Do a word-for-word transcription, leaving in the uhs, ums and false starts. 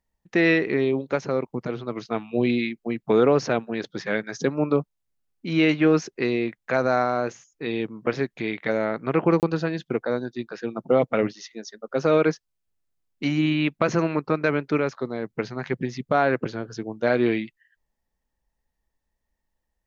Eh, un cazador como tal es una persona muy, muy poderosa, muy especial en este mundo. Y ellos, eh, cada, eh, me parece que cada, no recuerdo cuántos años, pero cada año tienen que hacer una prueba para ver si siguen siendo cazadores. Y pasan un montón de aventuras con el personaje principal, el personaje secundario y